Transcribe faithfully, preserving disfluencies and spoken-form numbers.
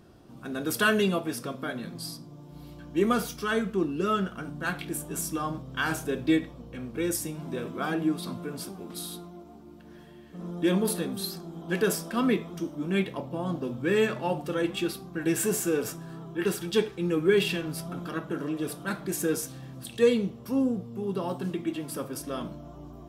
and understanding of his companions. We must strive to learn and practice Islam as they did, embracing their values and principles. Dear Muslims, let us commit to unite upon the way of the righteous predecessors. Let us reject innovations and corrupted religious practices, staying true to the authentic teachings of Islam.